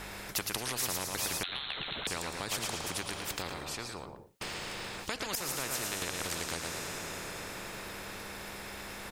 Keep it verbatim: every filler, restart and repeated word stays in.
Это тоже сама по себе сериала «Паченко» будет второй сезон. Поэтому создатели развлекательного